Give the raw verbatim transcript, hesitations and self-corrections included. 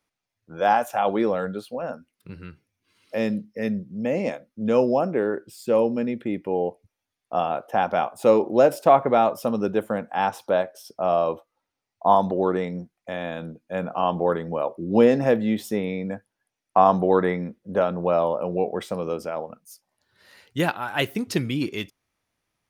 That's how we learn to swim. Mm-hmm. And, and man, no wonder so many people uh, tap out. So let's talk about some of the different aspects of onboarding and, and onboarding well. When have you seen onboarding done well, and what were some of those elements? Yeah, I think to me, it